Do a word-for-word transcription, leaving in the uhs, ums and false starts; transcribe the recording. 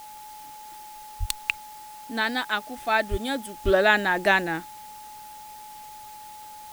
Nana Akuffo Addo nye dukplɔla na Ghana.